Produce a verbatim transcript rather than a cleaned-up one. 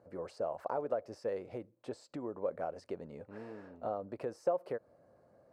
of yourself. I would like to say, hey, just steward what God has given you. Mm. Um, because self-care